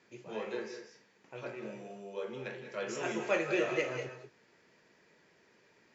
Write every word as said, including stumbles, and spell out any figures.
oh that's hard to I mean like I don't know if I